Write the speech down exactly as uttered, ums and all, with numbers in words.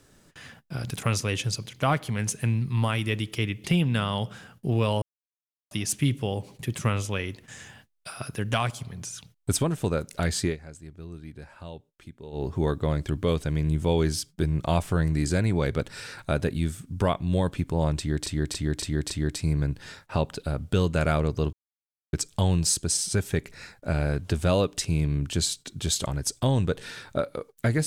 uh, the translations of the documents, and my dedicated team now will these people to translate uh, their documents. It's wonderful that I C A has the ability to help people who are going through both. I mean, you've always been offering these anyway, but uh, that you've brought more people onto your to your to your to your to your team and helped uh, build that out a little. Its own specific uh, developed team just just on its own. But uh, I guess